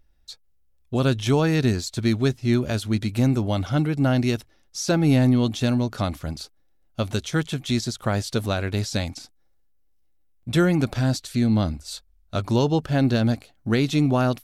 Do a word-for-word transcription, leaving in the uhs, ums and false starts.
What a joy it is to be with you as we begin the one hundred ninetieth Semi-Annual General Conference of the Church of Jesus Christ of Latter-day Saints. During the past few months, a global pandemic, raging wildfires,